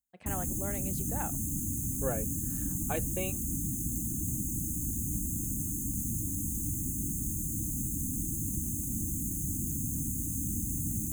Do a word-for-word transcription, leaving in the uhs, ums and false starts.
like kind of like learning as you go. Right. I think